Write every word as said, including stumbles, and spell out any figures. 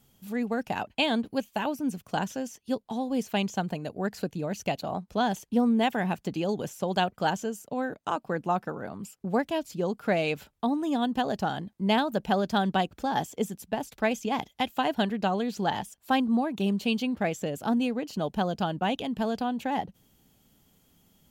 every workout. And with thousands of classes, you'll always find something that works with your schedule. Plus, you'll never have to deal with sold-out classes or awkward locker rooms. Workouts you'll crave, only on Peloton. Now the Peloton Bike Plus is its best price yet at five hundred dollars less. Find more game-changing prices on the original Peloton Bike and Peloton Tread.